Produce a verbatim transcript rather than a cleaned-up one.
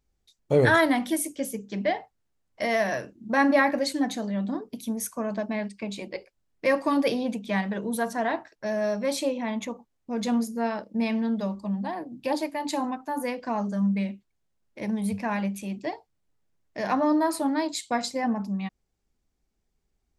Evet. Aynen kesik kesik gibi. Ee, ben bir arkadaşımla çalıyordum. İkimiz koroda melodikacıydık. Ve o konuda iyiydik yani böyle uzatarak e, ve şey hani çok hocamız da memnundu o konuda. Gerçekten çalmaktan zevk aldığım bir e, müzik aletiydi. E, ama ondan sonra hiç başlayamadım yani.